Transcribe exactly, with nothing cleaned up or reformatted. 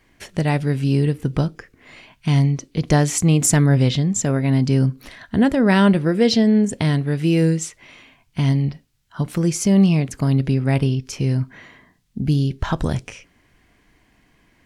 that I've reviewed of the book, and it does need some revision. So we're going to do another round of revisions and reviews, and hopefully soon here it's going to be ready to be public.